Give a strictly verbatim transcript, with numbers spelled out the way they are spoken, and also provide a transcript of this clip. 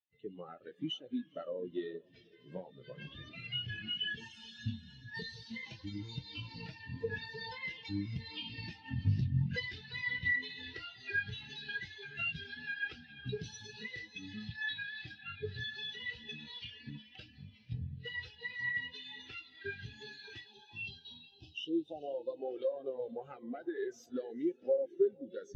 که معرفی شوید برای وام بانکی. شیخنا و مولانا محمد اسلامی غافل بود از